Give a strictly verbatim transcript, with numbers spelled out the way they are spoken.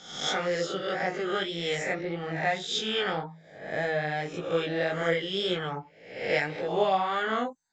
Diciamo delle sottocategorie sempre di montalcino, eh, tipo il morellino, che è anche buono,